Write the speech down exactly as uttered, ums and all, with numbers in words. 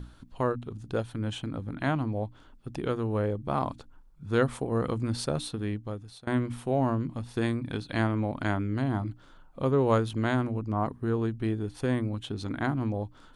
part of the definition of an animal, but the other way about. Therefore, of necessity, by the same form, a thing is animal and man. Otherwise, man would not really be the thing which is an animal,